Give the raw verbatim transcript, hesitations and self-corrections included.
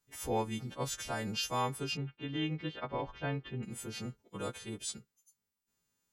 vorwiegend aus kleinen Schwarmfischen, gelegentlich aber auch kleinen Tintenfischen oder Krebsen.